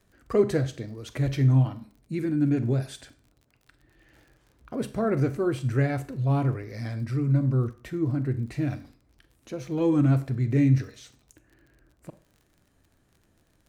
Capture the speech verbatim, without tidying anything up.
Protesting was catching on, even in the Midwest. I was part of the first draft lottery and drew number two hundred ten, just low enough to be dangerous.